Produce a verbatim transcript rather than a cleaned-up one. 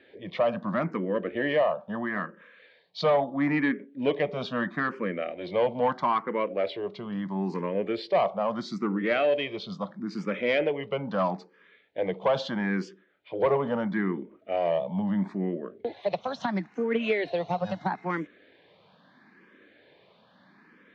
You tried to prevent the war, but here you are. Here we are. So we need to look at this very carefully now. There's no more talk about lesser of two evils and all of this stuff. Now this is the reality. This is the, this is the hand that we've been dealt. And the question is, what are we going to do uh, moving forward? For the first time in forty years, the Republican platform